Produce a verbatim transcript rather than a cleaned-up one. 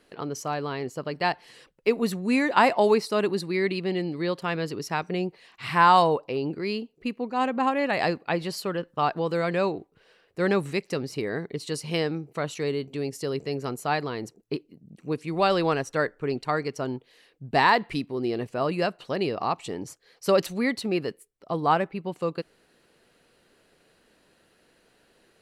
on the sideline and stuff like that. It was weird. I always thought it was weird, even in real time as it was happening, how angry people got about it. I, I, I just sort of thought, well, there are no, there are no victims here. It's just him frustrated doing silly things on sidelines. It, if you really want to start putting targets on bad people in the N F L, you have plenty of options. So it's weird to me that a lot of people focus